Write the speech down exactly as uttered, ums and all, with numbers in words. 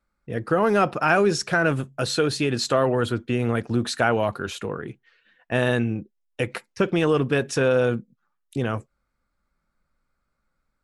Yeah, growing up, I always kind of associated Star Wars with being like Luke Skywalker's story. And it took me a little bit to, you know,